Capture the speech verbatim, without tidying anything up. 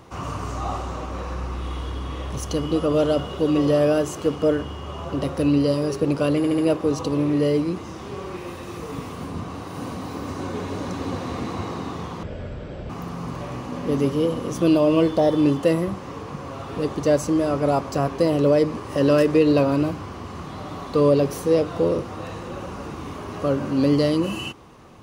Stepney cover आपको मिल जाएगा, इसके ऊपर ढक्कन मिल जाएगा, इसको निकालेंगे नहीं आपको स्टेपनी मिल जाएगी। ये देखिए इसमें नॉर्मल टायर मिलते हैं एक पचासी में। अगर आप चाहते हैं एलॉय एलॉय व्हील लगाना तो अलग से आपको पर मिल जाएंगे।